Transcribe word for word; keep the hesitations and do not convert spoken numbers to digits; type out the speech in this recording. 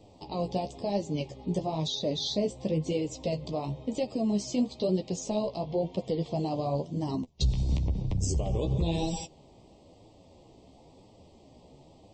Аўтаадказнік два шэсць шэсць тры дзевяць пяць два. Дзякуем усім, хто напісаў або патэлефанаваў нам. Зворотная